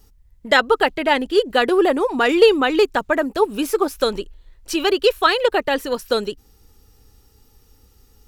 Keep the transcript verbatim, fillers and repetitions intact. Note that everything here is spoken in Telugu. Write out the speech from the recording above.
డబ్బు కట్టడానికి గడువులను మళ్లీ మళ్లీ తప్పడంతో విసుగొస్తోంది. చివరికి ఫైన్లు కట్టాల్సి వస్తోంది.